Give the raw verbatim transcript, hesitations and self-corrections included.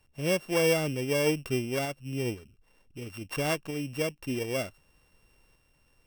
Halfway on the road to Rathmullen, there's a track leads up to your left.